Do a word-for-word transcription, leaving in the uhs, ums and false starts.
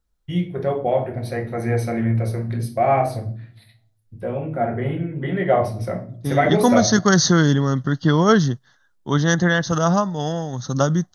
rico, até o pobre consegue fazer essa alimentação que eles passam. Então, cara, bem, bem legal, assim, sabe? Você Sim. vai E como você gostar. conheceu ele, mano? Porque hoje, hoje na internet só dá Ramon, só dá